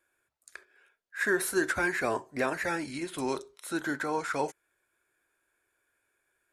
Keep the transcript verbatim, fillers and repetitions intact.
是四川省凉山彝族自治州首府。